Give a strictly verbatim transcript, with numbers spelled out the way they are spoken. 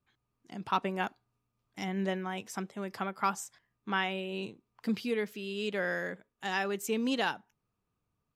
and popping up. And then like something would come across my computer feed, or I would see a meetup.